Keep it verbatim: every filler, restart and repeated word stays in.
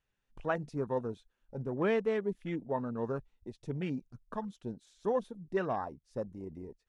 plenty of others, and the way they refute one another is to me a constant source of delight," said the Idiot.